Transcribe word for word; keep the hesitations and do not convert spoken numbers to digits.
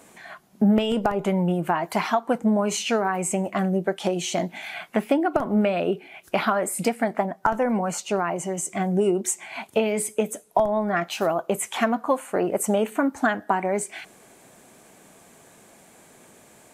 May by Deniva to help with moisturizing and lubrication. The thing about May, how it's different than other moisturizers and lubes, is it's all natural. It's chemical free. It's made from plant butters.